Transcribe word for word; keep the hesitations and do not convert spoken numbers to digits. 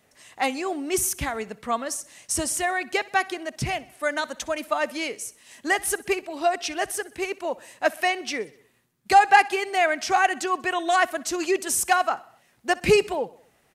and you'll miscarry the promise. So Sarah, get back in the tent for another twenty-five years. Let some people hurt you. Let some people offend you. Go back in there and try to do a bit of life until you discover the people